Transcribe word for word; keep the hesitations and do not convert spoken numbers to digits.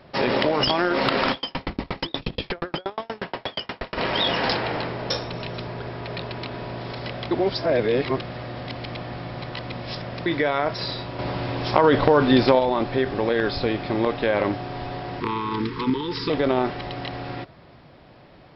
Big four hundred. Shut her down. Vamos ver. We got. I'll record these all on paper later so you can look at them. Um, I'm also gonna